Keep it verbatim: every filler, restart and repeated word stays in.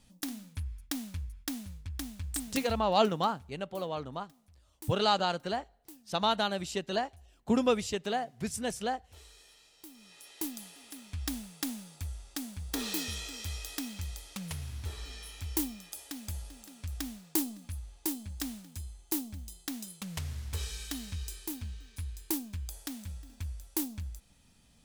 வெற்றிகரமா வாழணுமா? என்ன போல வாழணுமா? பொருளாதாரத்துல, சமாதான விஷயத்துல, குடும்ப விஷயத்துல, பிசினஸ்ல